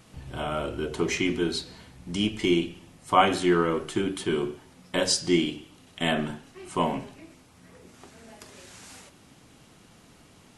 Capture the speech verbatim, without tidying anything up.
uh, the Toshiba's D P five zero two two S D M phone.